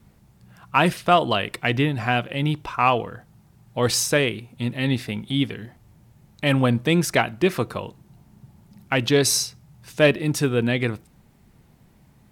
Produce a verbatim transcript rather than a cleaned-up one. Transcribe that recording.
I felt like I didn't have any power or say in anything either. And when things got difficult, I just fed into the negative